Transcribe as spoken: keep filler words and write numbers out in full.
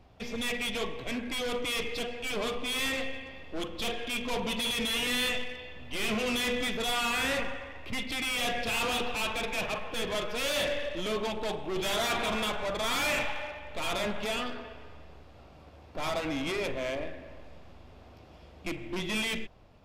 पीसने की जो घंटी होती है, चक्की होती है, वो चक्की को बिजली नहीं है, गेहूं नहीं पीस रहा है, खिचड़ी या चावल खाकर के हफ्ते भर से लोगों को गुजारा करना पड़ रहा है। कारण क्या? कारण ये है कि बिजली